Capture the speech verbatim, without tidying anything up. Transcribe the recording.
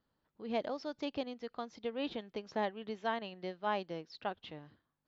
We had also taken into consideration things like redesigning the viaduct structure.